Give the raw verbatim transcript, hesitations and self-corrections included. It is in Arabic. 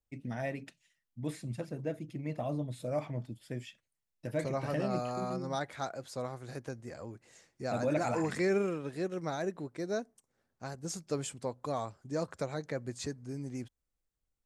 معارك. بص المسلسل ده فيه كمية عظمة الصراحة ما بتتوصفش. انت فاكر بصراحة تخيل ان انا انا طول. معاك حق بصراحة في الحتة دي قوي. طب اقول يعني لك لا، على حاجة. وغير غير معارك وكده، احداث انت مش متوقعة، دي اكتر حاجة كانت بتشدني ليه.